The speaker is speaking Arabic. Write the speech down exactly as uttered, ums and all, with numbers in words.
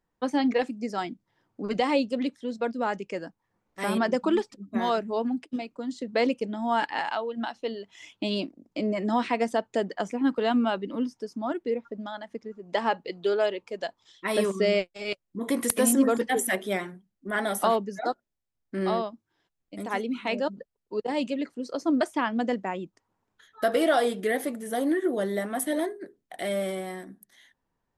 مثلا جرافيك ديزاين، وده هيجيب لك فلوس برضو بعد كده، فاهمه؟ ده كله استثمار. هو ممكن ما يكونش في بالك ان هو اول ما اقفل يعني ان ان هو حاجه ثابته. اصل احنا كلنا لما بنقول استثمار بيروح في دماغنا فكره الذهب، الدولار كده. ايوه بس ممكن تستثمر في نفسك يعني، معنى اصح. اه بالظبط. اه انت تعلمي حاجه وده هيجيب لك فلوس اصلا بس على المدى البعيد. طب ايه رايك، جرافيك ديزاينر ولا مثلا آه